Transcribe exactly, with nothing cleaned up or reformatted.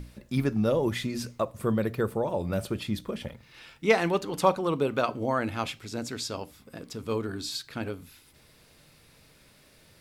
even though she's up for Medicare for All, and that's what she's pushing. Yeah, and we'll, we'll talk a little bit about Warren, how she presents herself to voters kind of